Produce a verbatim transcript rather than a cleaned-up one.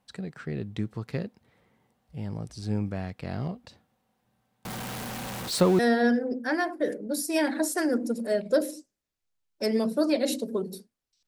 It's going to create a duplicate, and let's zoom back out. So أنا بصي أنا حاسة إن الطفل المفروض يعيش طفولته.